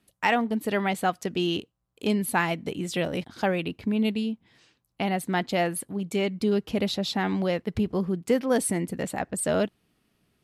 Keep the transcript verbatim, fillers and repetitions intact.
I don't consider myself to be inside the Israeli Haredi community. And as much as we did do a Kiddush Hashem with the people who did listen to this episode,